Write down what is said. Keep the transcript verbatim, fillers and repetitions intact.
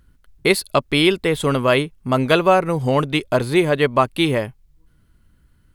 ਇਸ ਅਪੀਲ 'ਤੇ ਸੁਣਵਾਈ ਮੰਗਲਵਾਰ ਨੂੰ ਹੋਣ ਦੀ ਅਰਜ਼ੀ ਹਜੇ ਬਾਕੀ ਹੈ।